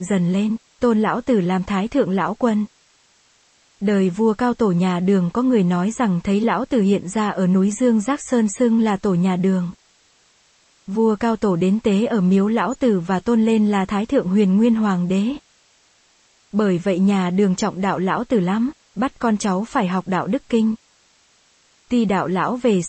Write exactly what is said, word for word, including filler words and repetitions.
Dần lên, Tôn lão tử làm thái thượng lão quân. Đời vua Cao tổ nhà Đường có người nói rằng thấy lão tử hiện ra ở núi Dương Giác Sơn xưng là tổ nhà Đường. Vua Cao tổ đến tế ở miếu lão tử và tôn lên là Thái thượng Huyền Nguyên Hoàng đế. Bởi vậy nhà Đường trọng đạo lão tử lắm, bắt con cháu phải học đạo đức kinh. Tuy đạo lão về